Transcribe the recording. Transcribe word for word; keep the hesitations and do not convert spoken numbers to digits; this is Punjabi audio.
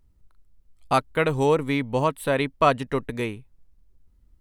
ਆਕੜ ਹੋਰ ਵੀ ਬਹੁਤ ਸਾਰੀ ਭੱਜ-ਟੁੱਟ ਗਈ.